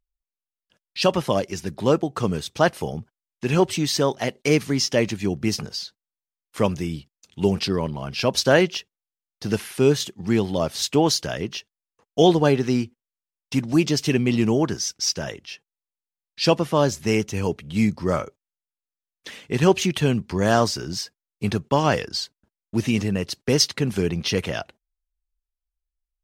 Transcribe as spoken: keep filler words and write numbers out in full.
Shopify is the global commerce platform that helps you sell at every stage of your business, from the launch your online shop stage to the first real-life store stage, all the way to the did we just hit a million orders stage. Shopify's there to help you grow. It helps you turn browsers into buyers with the internet's best converting checkout.